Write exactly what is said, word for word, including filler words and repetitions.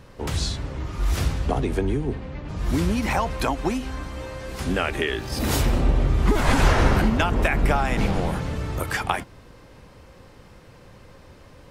Not even you. We need help, don't we? Not his. I'm not that guy anymore. Look, I...